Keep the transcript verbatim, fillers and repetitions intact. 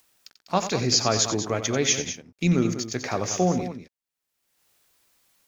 After his high school graduation, he moved to California.